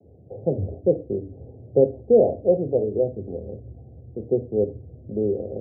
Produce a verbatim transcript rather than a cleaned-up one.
But still, everybody recognized that this would be a